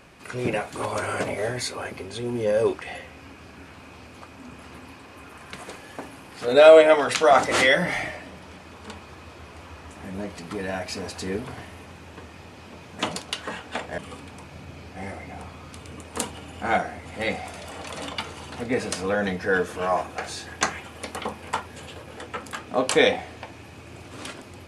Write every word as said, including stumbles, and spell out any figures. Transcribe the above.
cleanup going on here so I can zoom you out. So now we have our sprocket here. I'd like to get access to. There we go. Alright, hey. I guess it's a learning curve for all of us. Okay.